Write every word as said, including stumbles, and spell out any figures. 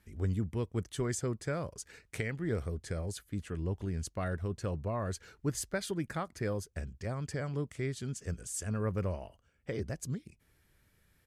when you book with Choice Hotels. Cambria Hotels feature locally inspired hotel bars with specialty cocktails and downtown locations in the center of it all. Hey, that's me.